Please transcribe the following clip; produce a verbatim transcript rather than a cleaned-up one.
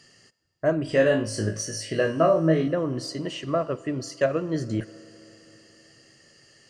Amek ara nesbedd tasekla-nneɣ ma yella ur nessin acemma ɣef yimeskaren i as-d-yefka?